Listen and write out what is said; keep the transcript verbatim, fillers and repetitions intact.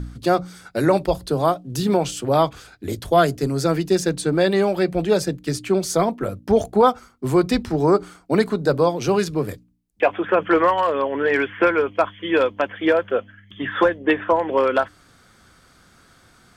l'emportera dimanche soir. Les trois étaient nos invités cette semaine et ont répondu à cette question simple. Pourquoi voter pour eux ? On écoute d'abord Joris Beauvais. Car tout simplement, on est le seul parti patriote qui souhaite défendre la